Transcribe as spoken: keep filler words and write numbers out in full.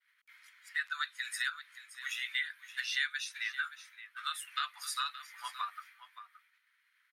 Следовательсем пуҫине ӗҫе вӗҫленӗ, ӑна суда пӑхса тума панӑ.